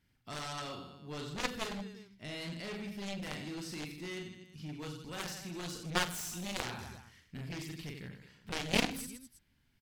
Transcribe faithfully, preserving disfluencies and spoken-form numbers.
uh, was with him, and everything that Yosef did, he was blessed. He was matzliach. Now here's the kicker.